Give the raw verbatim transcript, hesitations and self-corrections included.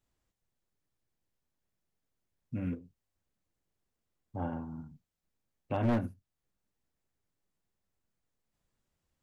음, 아, 나는,